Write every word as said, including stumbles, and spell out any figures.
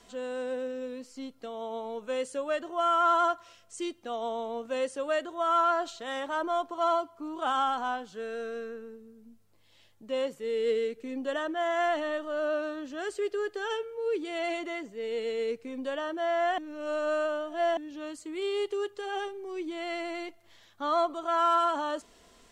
Si ton vaisseau est droit, si ton vaisseau est droit, cher amant, prends courage. Des écumes de la mer, je suis toute mouillée, des écumes de la mer, je suis toute mouillée, embrasse.